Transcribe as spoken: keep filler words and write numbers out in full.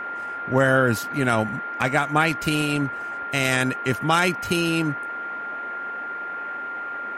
Whereas, you know, I got my team, and if my team